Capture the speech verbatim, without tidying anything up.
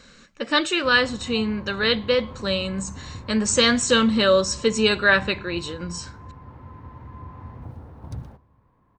The country lies between the Red Bed Plains and the Sandstone Hills physiographic regions.